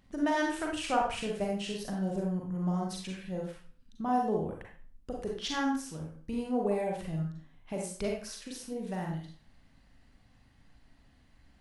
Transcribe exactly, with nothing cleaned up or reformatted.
The man from Shropshire ventures another remonstrative, "My lord," but the Chancellor, being aware of him, has dexterously vaned